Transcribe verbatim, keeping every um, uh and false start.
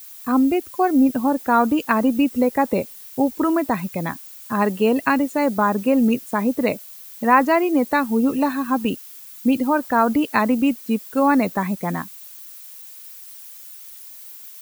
ᱟᱢᱵᱮᱫᱠᱚᱨ ᱢᱤᱫᱦᱚᱲ ᱠᱟᱹᱣᱰᱤ ᱟᱹᱨᱤᱵᱤᱫ ᱞᱮᱠᱟᱛᱮ ᱩᱯᱨᱩᱢᱮ ᱛᱟᱦᱮᱸᱠᱟᱱᱟ ᱟᱨ ᱜᱮᱞᱟᱨᱮᱥᱟᱭ ᱵᱟᱨᱜᱮᱞ ᱢᱤᱛ ᱥᱟᱹᱦᱤᱛᱨᱮ ᱨᱟᱡᱽᱟᱹᱨᱤ ᱱᱮᱛᱟ ᱦᱩᱭᱩᱜ ᱞᱟᱦᱟ ᱦᱟᱹᱵᱤᱡ ᱢᱤᱫᱦᱚᱲ ᱠᱟᱹᱣᱰᱤ ᱟᱹᱨᱤᱵᱤᱫ ᱡᱤᱯᱠᱟᱹᱣᱟᱱᱮ ᱛᱟᱦᱮᱸᱠᱟᱱᱟ ᱾